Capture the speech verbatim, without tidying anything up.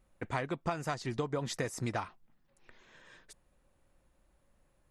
발급한 사실도 명시됐습니다.